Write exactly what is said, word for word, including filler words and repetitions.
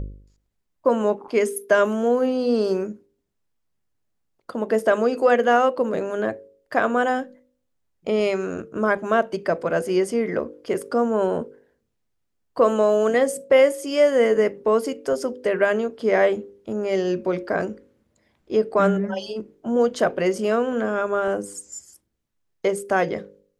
como que está muy, como que está muy guardado como en una cámara em, magmática, por así decirlo, que es como, como una especie de depósito subterráneo que hay en el volcán. Y cuando Mm, hay mucha presión, nada más estalla.